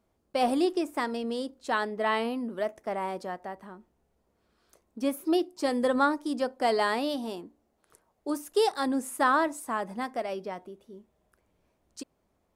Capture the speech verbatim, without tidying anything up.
पहले के समय में चांद्रायण व्रत कराया जाता था, जिसमें चंद्रमा की जो कलाएं हैं उसके अनुसार साधना कराई जाती थी।